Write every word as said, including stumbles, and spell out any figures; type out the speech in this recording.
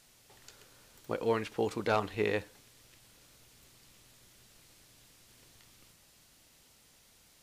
my orange portal down here.